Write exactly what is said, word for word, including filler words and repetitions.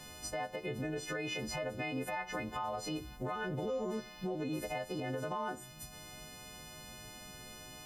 that the administration's head of manufacturing policy, Ron Bloom, will leave at the end of the month.